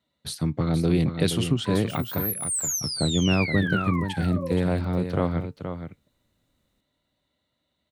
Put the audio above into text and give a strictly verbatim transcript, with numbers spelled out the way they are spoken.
están pagando están bien. pagando Eso bien. Eso sucede acá. sucede acá. Acá yo me he dado Acá yo me cuenta he que dado mucha cuenta que gente mucha ha gente dejado de ha dejado trabajar de trabajar